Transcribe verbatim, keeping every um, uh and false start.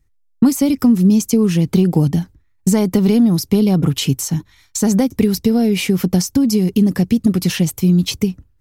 Мы с Эриком вместе уже три года. За это время успели обручиться, создать преуспевающую фотостудию и накопить на путешествие мечты.